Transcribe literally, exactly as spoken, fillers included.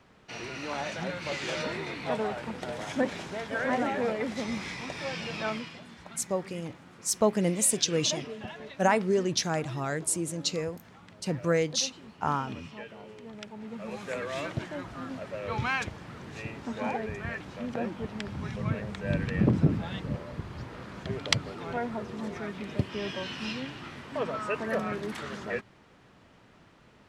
Spoken, spoken in this situation, but I really tried hard season two to bridge um,